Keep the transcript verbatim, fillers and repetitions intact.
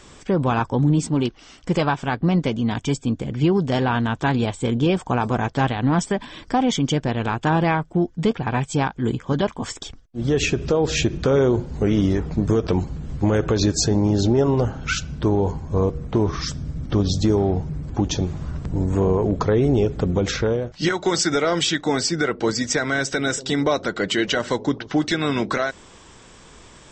spre boala comunismului. Câteva fragmente din acest interviu de la Natalia Sergeev, colaboratoarea noastră, care își începe relatarea cu declarația lui Hodorkovski. Я считал, считаю, и в этом моя позиция неизменна, что то, что сделал Putin в Украине, это большая... Eu consideram și consider poziția mea este neschimbată că ceea ce a făcut Putin în Ucraina